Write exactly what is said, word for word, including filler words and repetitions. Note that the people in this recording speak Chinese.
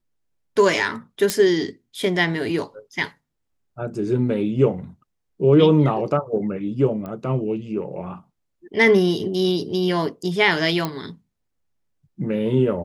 对啊，就是现在没有用，这样。它只是没用。我有脑，但我没用啊，但我有啊。那你你你有你现在有在用吗？没有。